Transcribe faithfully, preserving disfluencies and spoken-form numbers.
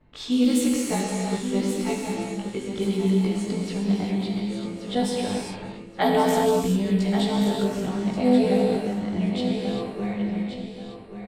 Key to success with this technique is getting the distance from the energy field just right, and also keeping your attention focused on the area within the energy field.